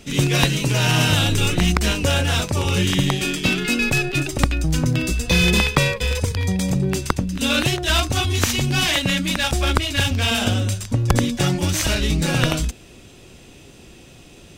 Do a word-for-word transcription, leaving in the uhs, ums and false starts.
Linga linga no likanga na boy. Lolita kwa misinga enemi na faminanga. Litambo salinga.